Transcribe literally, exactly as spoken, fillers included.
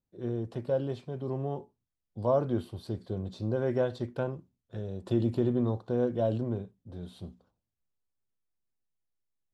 e, tekelleşme durumu var diyorsun sektörün içinde ve gerçekten e, tehlikeli bir noktaya geldi mi diyorsun?